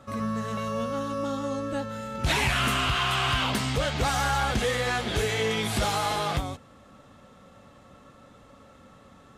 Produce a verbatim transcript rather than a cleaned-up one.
And now I'm on the hill with Bobby and Lisa.